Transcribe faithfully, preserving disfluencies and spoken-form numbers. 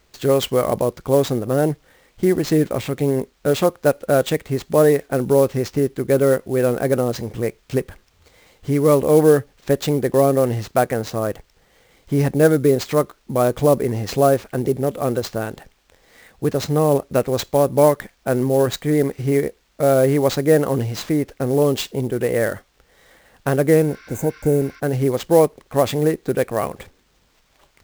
The jaws were about to close on the man. He received a shocking a shock that uh, checked his body and brought his teeth together with an agonizing clip. He rolled over, fetching the ground on his back and side. He had never been struck by a club in his life and did not understand. With a snarl that was part bark and more scream, he, uh, he was again on his feet and launched into the air. And again the shock came and he was brought crushingly to the ground.